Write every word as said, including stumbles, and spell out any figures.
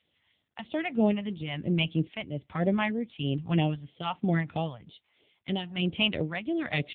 I started going to the gym and making fitness part of my routine when I was a sophomore in college, and I've maintained a regular exercise